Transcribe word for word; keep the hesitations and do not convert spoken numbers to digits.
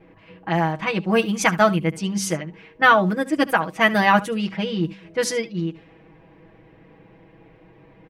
呃，它也不会影响到你的精神。那我们的这个早餐呢，要注意可以就是以